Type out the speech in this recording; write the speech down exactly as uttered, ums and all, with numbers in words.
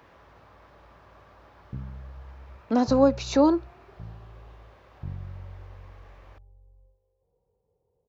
На твой писюн.